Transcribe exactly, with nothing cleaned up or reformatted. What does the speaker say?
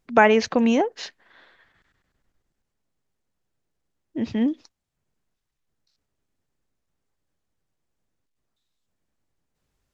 varias comidas. Ujú.